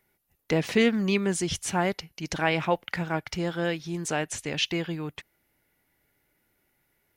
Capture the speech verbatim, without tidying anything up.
Der Film nehme sich Zeit, die drei Hauptcharaktere jenseits der Stereotypen